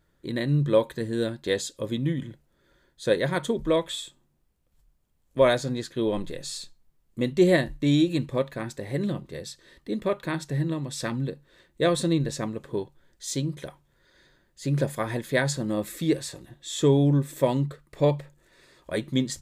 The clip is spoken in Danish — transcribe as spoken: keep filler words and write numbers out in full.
en anden blog, der hedder Jazz og Vinyl. Så jeg har to blogs, hvor der er sådan, jeg skriver om jazz. Men det her, det er ikke en podcast, der handler om jazz. Det er en podcast, der handler om at samle. Jeg er jo sådan en, der samler på singler. Singler fra halvfjerdserne og firserne. Soul, funk, pop og ikke mindst